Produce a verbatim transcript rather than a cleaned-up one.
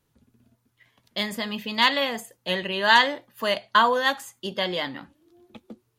En semifinales, el rival fue Audax Italiano.